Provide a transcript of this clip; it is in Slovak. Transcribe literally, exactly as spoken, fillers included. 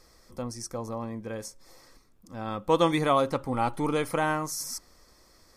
tam získal zelený dres. Potom vyhral etapu na Tour de France,